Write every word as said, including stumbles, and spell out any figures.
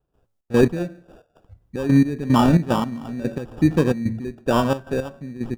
Heute, ja, wir gemeinsam an der Zersplitterung mit darauf werfen, diese